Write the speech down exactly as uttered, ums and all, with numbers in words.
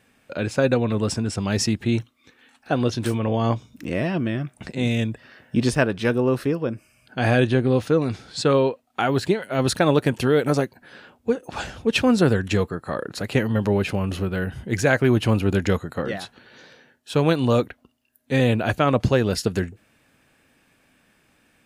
I decided I want to listen to some I C P. Hadn't listened to him in a while. Yeah, man. And you just had a Juggalo feeling. I had a Juggalo feeling. So I was I was kind of looking through it, and I was like, what, which ones are their Joker cards? I can't remember which ones were their, exactly which ones were their Joker cards. Yeah. So I went and looked, and I found a playlist of their